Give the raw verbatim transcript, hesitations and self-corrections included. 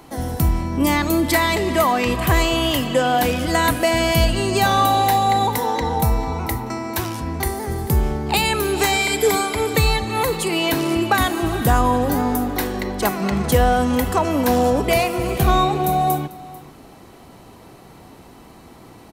Ngàn trái đổi thay đời là bể dâu, em về thương tiếc chuyện ban đầu, chập chờn không ngủ đêm thâu.